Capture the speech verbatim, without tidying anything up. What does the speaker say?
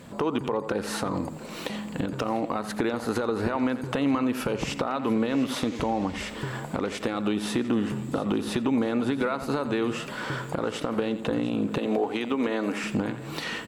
de proteção. Então, as crianças elas realmente têm manifestado menos sintomas, elas têm adoecido, adoecido menos e, graças a Deus, elas também têm, têm morrido menos, né?